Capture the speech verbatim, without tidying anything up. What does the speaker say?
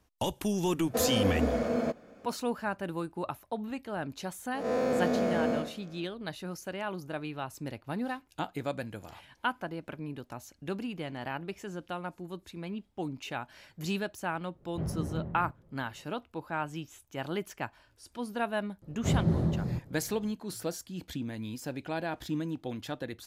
O původu příjmení. Posloucháte Dvojku a v obvyklém čase začíná další díl našeho seriálu. Zdraví vás Mirek Vaňura a Iva Bendová. A tady je první dotaz. Dobrý den, rád bych se zeptal na původ příjmení Ponča, dříve psáno Poncza. Náš rod pochází z Těrlicka. S pozdravem Dušan Ponča. Ve slovníku slezských příjmení se vykládá příjmení Ponča, tedy